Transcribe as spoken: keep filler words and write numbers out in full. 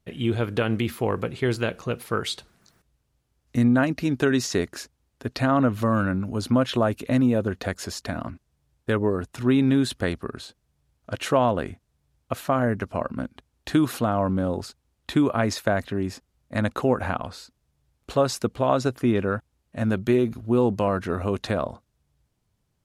that you have done before, but here's that clip first. In nineteen thirty-six, the town of Vernon was much like any other Texas town. There were three newspapers, a trolley, a fire department, two flour mills, two ice factories, and a courthouse, plus the Plaza Theater and the big Will Barger Hotel.